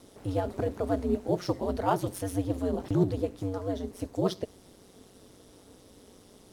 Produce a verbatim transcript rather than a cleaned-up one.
І я при проведенні обшуку одразу це заявила. Люди, яким належать ці кошти,